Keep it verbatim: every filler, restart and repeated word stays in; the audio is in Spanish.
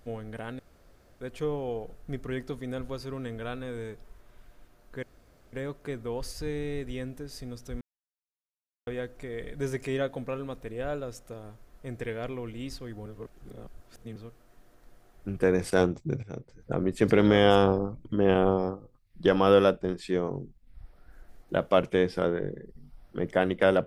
como engrane. De hecho, mi proyecto final fue hacer un engrane de creo que doce dientes, si no estoy mal. Había que, desde que ir a comprar el material hasta entregarlo liso y bueno. Interesante, interesante. A mí siempre me ha, me ha llamado la atención la parte esa de mecánica de la